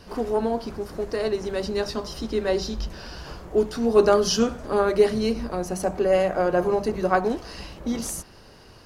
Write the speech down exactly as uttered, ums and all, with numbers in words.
Court roman qui confrontait les imaginaires scientifiques et magiques autour d'un jeu euh, guerrier, euh, ça s'appelait euh, La volonté du dragon. Il